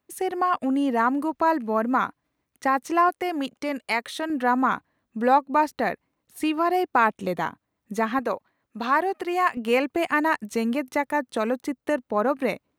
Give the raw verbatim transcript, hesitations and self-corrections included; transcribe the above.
ᱚᱱᱟ ᱥᱮᱨᱢᱟ ᱩᱱᱤ ᱨᱟᱢ ᱜᱳᱯᱟᱞ ᱵᱚᱨᱢᱟ ᱪᱟᱪᱞᱟᱣ ᱛᱮ ᱢᱤᱫᱴᱟᱝ ᱮᱠᱥᱚᱱ ᱰᱨᱟᱢᱟ ᱵᱞᱚᱠᱵᱟᱥᱴᱟᱨ ᱥᱤᱵᱷᱟ ᱨᱮᱭ ᱯᱟᱴᱷ ᱞᱮᱫᱟ, ᱡᱟᱦᱟᱸ ᱫᱚ ᱵᱷᱟᱨᱚᱛ ᱨᱮᱭᱟᱜ ᱜᱮᱞᱯᱮ ᱟᱱᱟᱜ ᱡᱮᱜᱮᱫ ᱡᱟᱠᱟᱛ ᱪᱚᱞᱚᱛ ᱪᱤᱛᱟᱹᱨ ᱯᱚᱨᱚᱵᱽ ᱨᱮ